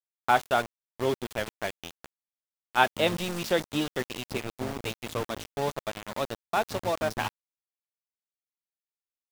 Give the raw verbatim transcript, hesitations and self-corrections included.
hashtag road to seventy-five K. At M G Wizard Gil thirty-eight oh two, thank you so much po sa panonood at pagsuporta sa